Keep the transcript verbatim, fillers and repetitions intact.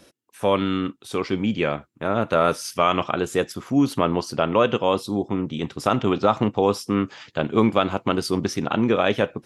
von Social Media. Ja, das war noch alles sehr zu Fuß. Man musste dann Leute raussuchen, die interessante Sachen posten. Dann irgendwann hat man das so ein bisschen angereichert